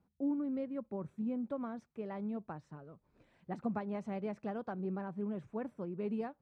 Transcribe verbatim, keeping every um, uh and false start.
uno coma cinco por ciento más que el año pasado. Las compañías aéreas, claro, también van a hacer un esfuerzo. Iberia